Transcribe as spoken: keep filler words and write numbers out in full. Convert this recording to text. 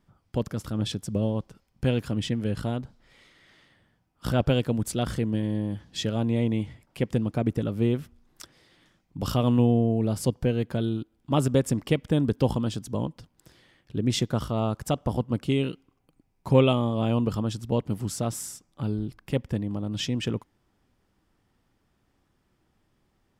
פודקאסט חמש אצבעות, פרק חמישים ואחת. אחרי הפרק המוצלח עם שרן ייני, קפטן מכבי תל אביב, בחרנו לעשות פרק על מה זה בעצם קפטן בתוך חמש אצבעות. למי שככה קצת פחות מכיר, כל הרעיון בחמש אצבעות מבוסס על קפטנים, על אנשים שלא...